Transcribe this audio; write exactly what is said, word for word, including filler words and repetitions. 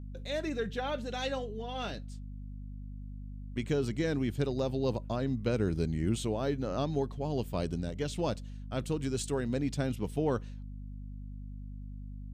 Andy, they're jobs that I don't want. Because, again, we've hit a level of I'm better than you, so I, I'm more qualified than that. Guess what? I've told you this story many times before.